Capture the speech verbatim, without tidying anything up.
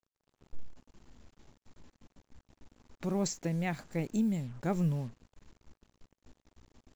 просто мягкое имя гавно